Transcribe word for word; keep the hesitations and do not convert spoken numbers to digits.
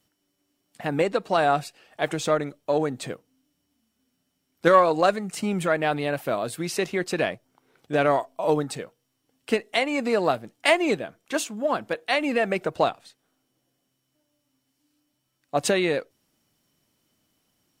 have made the playoffs after starting oh and two. There are eleven teams right now in the N F L, as we sit here today, that are oh and two. Can any of the eleven, any of them, just one, but any of them make the playoffs? I'll tell you